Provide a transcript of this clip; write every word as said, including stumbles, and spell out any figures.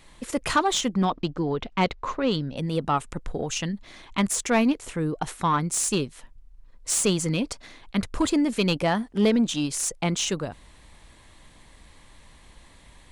If the colour should not be good, add cream in the above proportion and strain it through a fine sieve. Season it and put in the vinegar, lemon juice and sugar.